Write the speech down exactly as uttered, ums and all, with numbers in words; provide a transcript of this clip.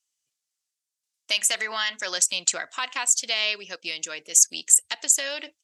Thanks, everyone, for listening to our podcast today. We hope you enjoyed this week's episode.